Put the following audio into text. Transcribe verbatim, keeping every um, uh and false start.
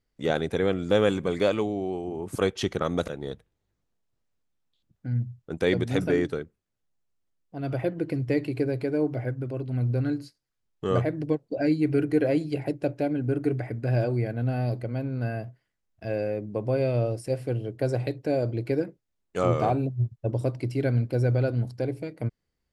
يعني تقريبا دايما اللي بلجأ له فرايد تشيكن عامة يعني. مم. انت ايه طب بتحب ايه مثلا، طيب؟ انا بحب كنتاكي كده كده، وبحب برضو ماكدونالدز. اه. بحب برضو اي برجر، اي حتة بتعمل برجر بحبها قوي يعني. انا كمان آه، آه، بابايا سافر كذا حتة قبل كده، اه. اه. وتعلم طبخات كتيرة من كذا بلد مختلفة.